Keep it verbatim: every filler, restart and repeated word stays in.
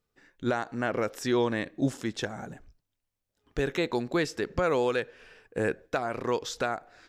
la narrazione ufficiale, perché con queste parole eh, Tarro sta